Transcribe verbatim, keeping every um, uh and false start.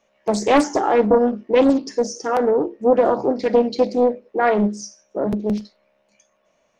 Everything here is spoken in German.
Das erste Album "Nelly Tristano" wurde auch unter dem Titel "Lines" veröffentlicht.